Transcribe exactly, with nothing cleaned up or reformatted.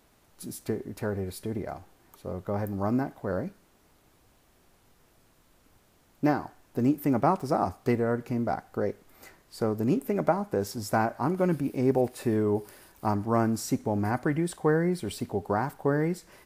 Teradata Studio. So go ahead and run that query. Now, the neat thing about this, ah, data already came back, great. So the neat thing about this is that I'm going to be able to um, run S Q L MapReduce queries or S Q L Graph queries